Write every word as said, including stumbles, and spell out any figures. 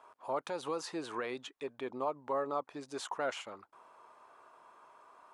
Hot as was his rage, it did not burn up his discretion.